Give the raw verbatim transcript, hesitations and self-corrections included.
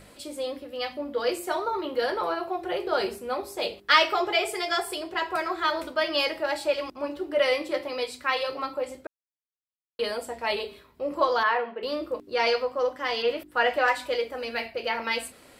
que vinha com dois, se eu não me engano, ou eu comprei dois, não sei. Aí comprei esse negocinho pra pôr no ralo do banheiro, que eu achei ele muito grande, eu tenho medo de cair alguma coisa pra criança, cair um colar, um brinco, e aí eu vou colocar ele, fora que eu acho que ele também vai pegar mais